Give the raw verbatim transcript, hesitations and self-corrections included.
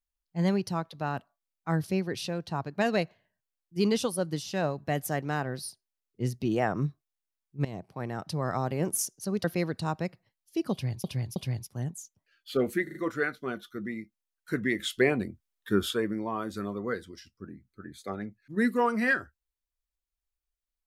And then we talked about our favorite show topic. By the way, the initials of the show, Bedside Matters, is B M. May I point out to our audience. So we our favorite topic, fecal trans, trans, transplants. So fecal transplants could be could be expanding to saving lives in other ways, which is pretty pretty stunning. Regrowing hair.